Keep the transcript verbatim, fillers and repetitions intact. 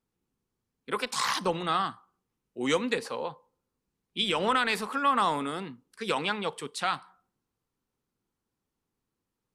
이렇게 다 너무나 오염돼서 이 영혼 안에서 흘러나오는 그 영향력조차